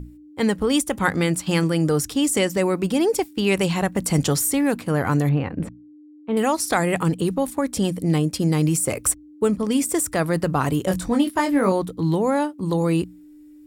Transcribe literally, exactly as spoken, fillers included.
And the police departments handling those cases, they were beginning to fear they had a potential serial killer on their hands. And it all started on April fourteenth, nineteen ninety-six, when police discovered the body of twenty-five-year-old Laura Lori